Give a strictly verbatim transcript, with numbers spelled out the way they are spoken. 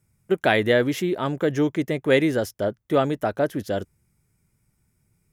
कायद्याविशीं आमकां ज्यो कितें क्वेरीज आसतात त्यो आमी ताकाच विचारतात.